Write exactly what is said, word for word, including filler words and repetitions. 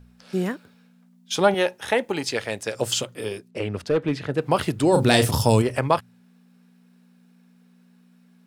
Ja. Zolang je geen politieagenten, of zo, uh, één of twee politieagenten hebt, mag je door blijven gooien en mag